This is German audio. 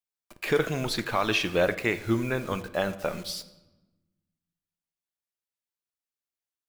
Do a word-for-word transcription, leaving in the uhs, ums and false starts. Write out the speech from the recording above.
Kirchenmusikalische Werke, Hymnen und Anthems.